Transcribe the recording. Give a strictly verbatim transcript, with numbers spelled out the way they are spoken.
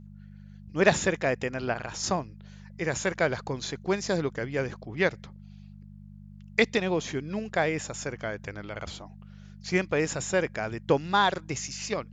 No era acerca de tener la razón, era acerca de las consecuencias de lo que había descubierto. Este negocio nunca es acerca de tener la razón, siempre es acerca de tomar decisión.